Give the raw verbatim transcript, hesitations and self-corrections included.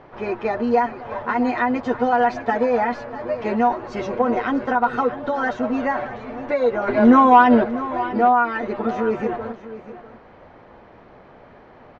que, que había, han, han hecho todas las tareas que no, se supone, han trabajado toda su vida, pero no han, no han, ¿cómo se suele decir?